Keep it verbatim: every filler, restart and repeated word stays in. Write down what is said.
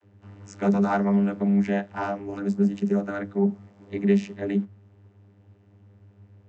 Skatodarma mu nepomůže a mohli bychom zničit jeho taverku, i když Eli